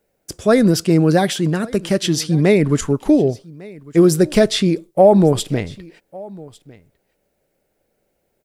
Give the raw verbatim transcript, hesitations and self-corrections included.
play in this game was actually not the catches he made, which were cool. It was the catch he almost made.